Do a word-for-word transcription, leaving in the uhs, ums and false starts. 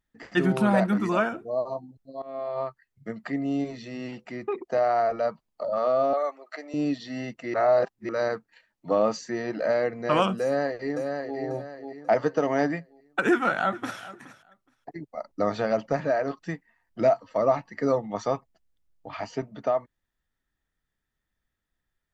كيف بتروح عند وانت يا صغير؟ ماما، ممكن يجيك الثعلب، آه ممكن يجيك الثعلب، باص الأرنب خلاص. لاقي فوق. عارف انت الأغنية دي؟ عارفها يا عم. أيوة. لما شغلتها لعيال أختي، لا فرحت كده وانبسطت وحسيت بطعم